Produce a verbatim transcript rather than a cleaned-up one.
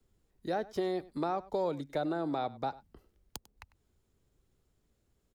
Yaceng mako likana maba.